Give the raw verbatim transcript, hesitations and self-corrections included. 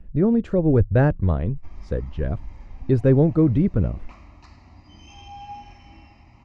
"The only trouble with that mine," said Jeff, "is they won't go deep enough."